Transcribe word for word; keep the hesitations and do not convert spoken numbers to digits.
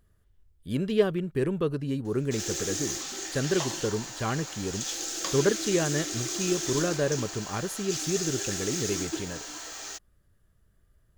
இந்தியாவின் பெரும்பகுதியை ஒருங்கிணைத்த பிறகு, சந்திரகுப்தரும் சாணக்கியரும் தொடர்ச்சியான முக்கிய பொருளாதார மற்றும் அரசியல் சீர்திருத்தங்களை நிறைவேற்றினர்.